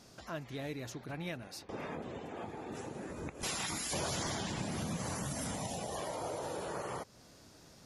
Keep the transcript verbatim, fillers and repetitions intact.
antiaéreas ucranianas.